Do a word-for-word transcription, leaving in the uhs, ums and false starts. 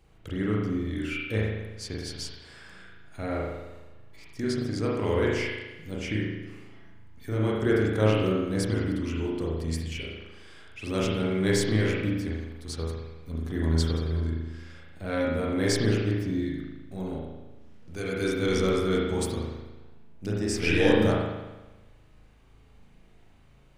prirodi, e, sjeti sam se. A, htio sam ti zapravo reći, znači, jedan moj prijatelj kaže da ne smiješ biti u životu autističan, što znači da ne smiješ biti, to sad nam krivo ne shvata ljudi, da ne smiješ biti ono devedeset devet zarez devet posto da ti je sve života